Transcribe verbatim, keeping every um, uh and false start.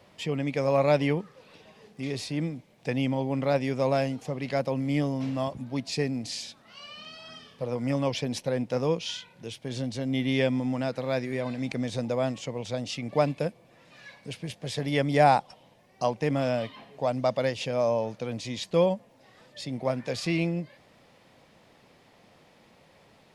una mica de la ràdio, diguéssim, tenim algun ràdio de l'any fabricat el mil vuit-cents, perdó, mil nou-cents trenta-dos, després ens aniríem amb una altra ràdio ja una mica més endavant, sobre els anys cinquanta, després passaríem ja al tema quan va aparèixer el transistor, cinquanta-cinc,